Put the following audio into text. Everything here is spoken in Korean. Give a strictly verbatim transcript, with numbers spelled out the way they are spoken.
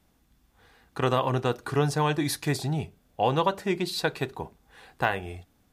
그러다 어느덧 그런 생활도 익숙해지니 언어가 트이기 시작했고 다행히